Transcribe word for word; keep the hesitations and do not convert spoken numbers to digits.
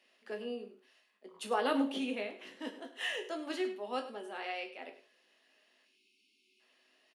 कहीं ज्वालामुखी है तो मुझे बहुत मज़ा आया ये कैरेक्टर।